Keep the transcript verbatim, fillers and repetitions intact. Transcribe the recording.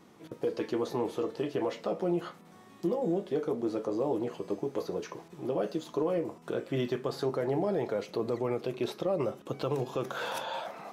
Опять-таки в основном сорок третий масштаб у них. Ну вот, я как бы заказал у них вот такую посылочку. Давайте вскроем. Как видите, посылка не маленькая, что довольно-таки странно, потому как